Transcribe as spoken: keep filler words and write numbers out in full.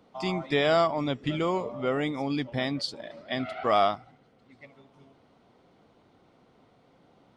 Sitting there on a pillow, wearing only pants and bra.